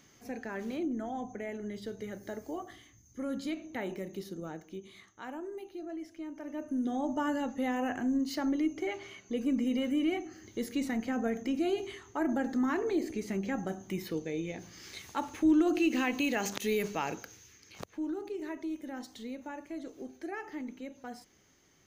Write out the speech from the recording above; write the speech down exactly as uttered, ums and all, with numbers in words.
सरकार ने नौ अप्रैल उन्नीस सौ तिहत्तर को प्रोजेक्ट टाइगर की शुरुआत की। आरंभ में केवल इसके अंतर्गत नौ बाघ अभयारण्य सम्मिलित थे, लेकिन धीरे धीरे इसकी संख्या बढ़ती गई और वर्तमान में इसकी संख्या बत्तीस हो गई है। अब फूलों की घाटी राष्ट्रीय पार्क। फूलों की घाटी एक राष्ट्रीय पार्क है जो उत्तराखंड के पश्चिम